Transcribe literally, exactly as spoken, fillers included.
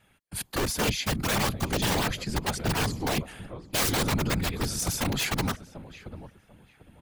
w tej sensie brania odpowiedzialności za własny rozwój jest związane dla mnie jako ze samoświadomością.